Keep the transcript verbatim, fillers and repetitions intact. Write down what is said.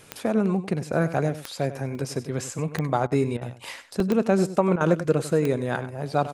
فعلا ممكن أسألك عليها في ساعة هندسة دي، بس ممكن بعدين يعني. بس دلوقتي عايز أطمن عليك دراسيا، يعني عايز أعرف